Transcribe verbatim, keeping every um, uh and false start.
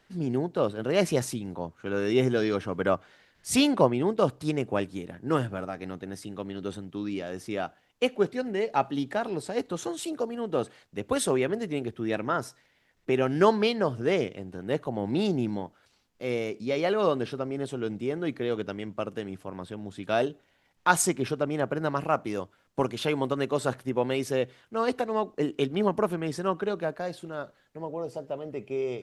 minutos, en realidad decía cinco, yo lo de diez lo digo yo, pero cinco minutos tiene cualquiera. No es verdad que no tenés cinco minutos en tu día, decía. Es cuestión de aplicarlos a esto. Son cinco minutos. Después, obviamente, tienen que estudiar más, pero no menos de, ¿entendés? Como mínimo. Eh, y hay algo donde yo también eso lo entiendo y creo que también parte de mi formación musical hace que yo también aprenda más rápido. Porque ya hay un montón de cosas que tipo me dice, no, esta no me... El, el mismo profe me dice, no, creo que acá es una... No me acuerdo exactamente qué,